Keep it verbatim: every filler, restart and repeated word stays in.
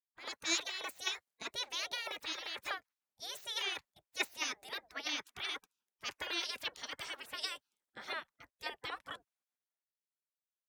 मम कार्यानस्य अतिवेगेन चालनार्थम् E C R इत्यस्य दिनद्वयात् प्राक् कर्तनाय च भवतः विषये अहम् अत्यन्तं क्रुद्धः।